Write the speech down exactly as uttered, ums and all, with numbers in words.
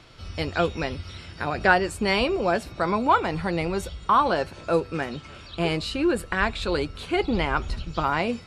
in Oatman. How it got its name was from a woman. Her name was Olive Oatman, and she was actually kidnapped by